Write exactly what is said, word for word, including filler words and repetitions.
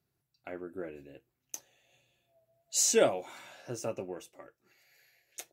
I regretted it. So, that's not the worst part.